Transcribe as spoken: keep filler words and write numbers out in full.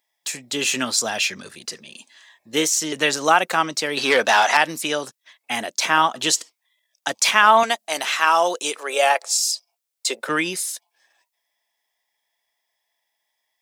traditional slasher movie to me. This is, there's a lot of commentary here about Haddonfield and a town, just a town and how it reacts to grief.